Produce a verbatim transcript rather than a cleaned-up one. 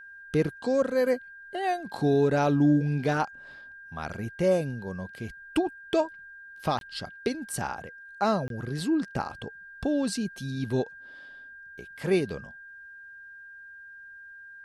percorrere è ancora lunga, ma ritengono che tutto faccia pensare a un risultato positivo e credono